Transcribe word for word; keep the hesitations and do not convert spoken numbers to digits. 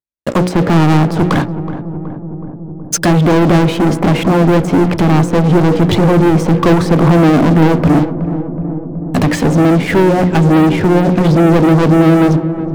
odsekává cukr. S každou další strašnou věcí, která se v životě přihodí, se kousek homie odloupne. A tak se zmenšuje a zmenšuje, až z ní jednoho dne